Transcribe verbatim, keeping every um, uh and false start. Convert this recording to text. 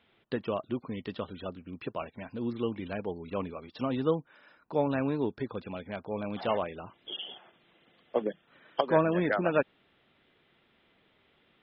တက်ကြွလူခွင့်တက်ကြွလှုပ်ရှားသူတူဖြစ်ပါတယ်ခင်ဗျာနှစ်ဦးစလုံးဒီ live ပေါ်ကိုရောက်နေပါပြီကျွန်တော်အရင်ဆုံးကော်လိုင်းဝင်းကိုဖိတ်ခေါ်ချင်ပါတယ်ခင်ဗျာကော်လိုင်းဝင်းကြားပါရဲ့လားဟုတ်ကဲ့ကော်လိုင်းဝင်းခုနက